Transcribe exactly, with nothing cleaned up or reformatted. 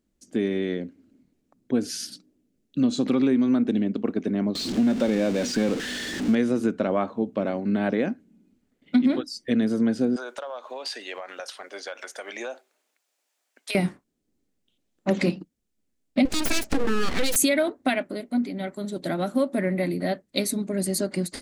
Este, pues nosotros le dimos mantenimiento porque teníamos una tarea de hacer mesas de trabajo para un área. Uh-huh. Y pues en esas mesas de trabajo se llevan las fuentes de alta estabilidad. Ya. Yeah. Ok. Entonces lo hicieron para poder continuar con su trabajo, pero en realidad es un proceso que ustedes